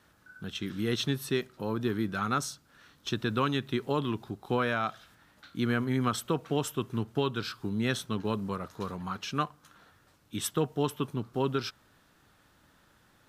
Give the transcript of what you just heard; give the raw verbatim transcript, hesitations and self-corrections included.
Znači, vijećnici, ovdje vi danas ćete donijeti odluku koja ima sto posto podršku mjesnog odbora Koromačno i sto posto podršku